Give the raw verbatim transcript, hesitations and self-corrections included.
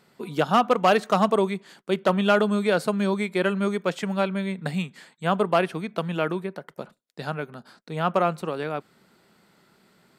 तो यहाँ पर बारिश कहाँ पर होगी भाई? तमिलनाडु में होगी, असम में होगी, केरल में होगी, पश्चिम बंगाल में होगी? नहीं, यहाँ पर बारिश होगी तमिलनाडु के तट पर, ध्यान रखना। तो यहाँ पर आंसर हो जाएगा